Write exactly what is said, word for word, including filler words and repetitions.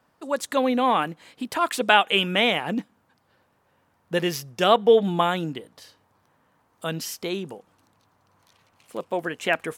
what's going on. He talks about a man that is double-minded, unstable. Flip over to chapter